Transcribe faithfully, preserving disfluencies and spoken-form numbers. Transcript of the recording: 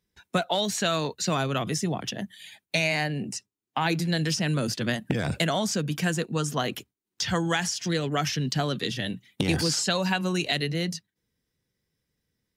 But also, so I would obviously watch it. And I didn't understand most of it. Yeah. And also because it was like terrestrial Russian television, yes. It was so heavily edited.